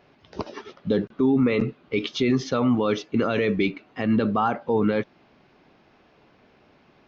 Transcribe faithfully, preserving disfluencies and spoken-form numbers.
The two men exchange some words in Arabic and the bar owner smiles.